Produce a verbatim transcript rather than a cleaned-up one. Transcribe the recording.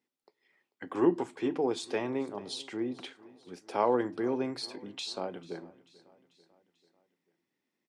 A group of people is standing on a street with towering buildings to each side of them.